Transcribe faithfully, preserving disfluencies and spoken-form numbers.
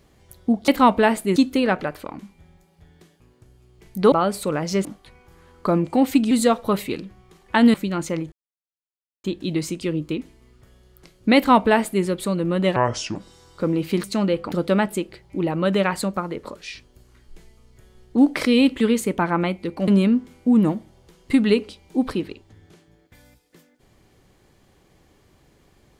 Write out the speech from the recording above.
ou mettre en place des quitter la plateforme. D'autres basent sur la gestion, comme configurer plusieurs profils, annoncer confidentialité et de sécurité, mettre en place des options de modération, comme les filtrations des comptes automatiques ou la modération par des proches, ou créer et plurer ses paramètres de compte anonyme ou non, public ou privé.